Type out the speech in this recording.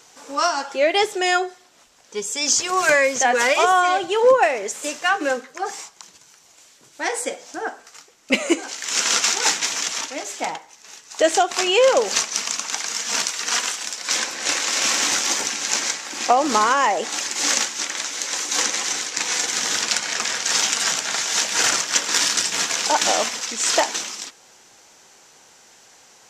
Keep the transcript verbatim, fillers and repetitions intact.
Look. Here it is, Moo. This is yours. That's what is all it? yours. Take out, Moo. Look. What is it? Look. Look. Look. What is that? That's all for you. Oh my. Uh-oh, he's stuck.